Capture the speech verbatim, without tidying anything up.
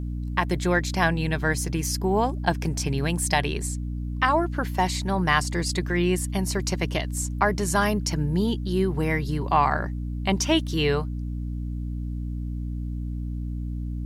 at the Georgetown University School of Continuing Studies. Our professional master's degrees and certificates are designed to meet you where you are and take you